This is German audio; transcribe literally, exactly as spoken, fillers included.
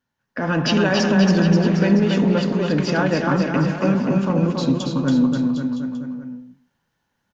Garantieleistungen sind notwendig, um das Potenzial der Bank in vollem Umfang nutzen zu können.